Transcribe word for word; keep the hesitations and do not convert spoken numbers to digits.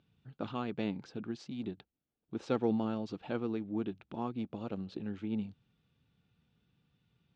The high banks had receded, with several miles of heavily wooded, boggy bottoms intervening.